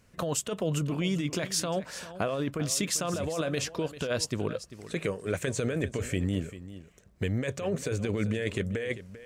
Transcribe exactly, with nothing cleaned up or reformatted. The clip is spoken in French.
Constat pour du bruit, des klaxons. Alors, les policiers qui semblent avoir la mèche courte à ce niveau-là. Tu sais que la fin de semaine n'est pas finie, là. Mais mettons que ça se déroule bien à Québec.